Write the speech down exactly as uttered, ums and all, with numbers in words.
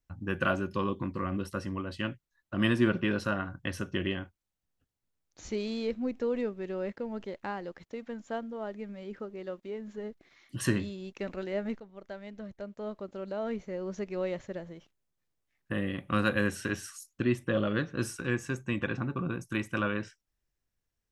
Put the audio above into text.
detrás de todo controlando esta simulación. También es divertida esa, esa teoría. Sí, es muy turbio, pero es como que, ah, lo que estoy pensando, alguien me dijo que lo piense Sí, y que en realidad mis comportamientos están todos controlados y se deduce que voy a hacer así. eh, o sea, es, es triste a la vez, es, es este, interesante, pero es triste a la vez